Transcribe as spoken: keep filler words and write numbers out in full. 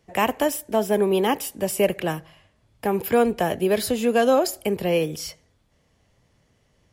Cartes dels denominats de cercle, que enfronta diversos jugadors entre ells.